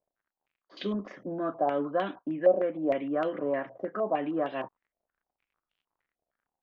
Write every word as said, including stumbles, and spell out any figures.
Zuntz mota hau da idorreriari aurre hartzeko baliagarria.